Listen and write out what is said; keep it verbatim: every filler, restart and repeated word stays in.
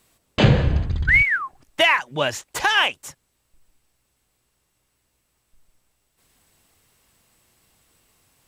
That was tight!